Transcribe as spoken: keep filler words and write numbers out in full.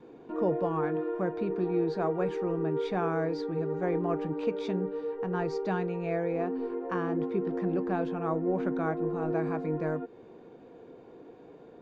Co-barn, where people use our wet room and showers. We have a very modern kitchen, a nice dining area, and people can look out on our water garden while they're having their